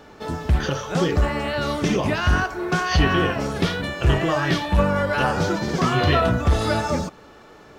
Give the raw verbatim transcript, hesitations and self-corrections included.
Chychwyn, diolch, llyfr, yn y blaen, dan, llyfr.